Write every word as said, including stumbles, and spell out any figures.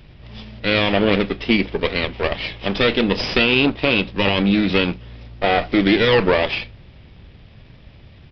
and I'm going to hit the teeth with a hand brush. I'm taking the same paint that I'm using uh, through the airbrush